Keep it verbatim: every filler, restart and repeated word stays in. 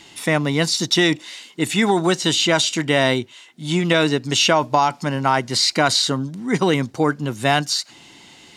Family Institute. If you were with us yesterday, you know that Michelle Bachmann and I discussed some really important events